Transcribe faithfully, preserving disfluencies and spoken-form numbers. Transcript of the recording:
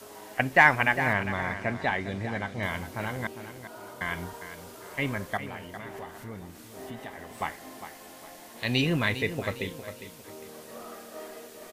ฉันจ้างพนักงานมาฉันจ่ายเงินให้พนักงานพนักงานพนักงานให้มันกำไรมากกว่าเงินที่จ่ายลงไปอันนี้คือหมายเสร็จปกติ